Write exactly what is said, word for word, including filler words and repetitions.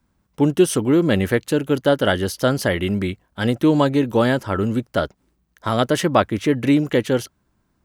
पूण त्यो सगळ्यो मॅन्युफॅक्चर करतात राजस्थान सायडीनबी आनी त्यो मागीर गोंयांत हाडून विकतात. हांगा तशे बाकीचे ड्रीम कॅचर्स